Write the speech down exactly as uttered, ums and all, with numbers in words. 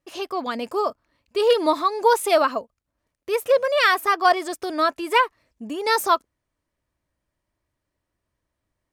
देखेको भनेको त्यही महँगो सेवा हो, त्यसले पनि आशा गरेजस्तो नतिजा दिन सक्